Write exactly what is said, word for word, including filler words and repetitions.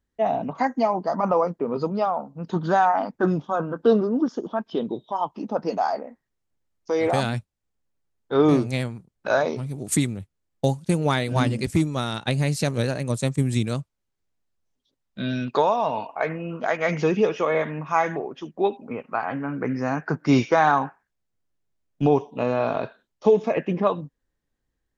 Yeah, nó khác nhau cái ban đầu anh tưởng nó giống nhau, nhưng thực ra ấy, từng phần nó tương ứng với sự phát triển của khoa học kỹ thuật hiện đại đấy. Phê Thế là lắm. anh? Thế là Ừ, nghe đấy. mấy cái bộ phim này. Ồ, thế ngoài ngoài những Ừ. cái phim mà anh hay xem đấy ra anh còn xem phim gì nữa không? Ừ, có anh anh anh giới thiệu cho em hai bộ Trung Quốc hiện tại anh đang đánh giá cực kỳ cao. Một là thôn phệ tinh không,